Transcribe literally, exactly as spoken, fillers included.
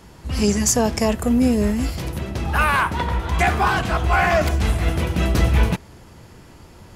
Aida se va a quedar con mi bebé. ¡Ah! ¿Qué pasa, pues?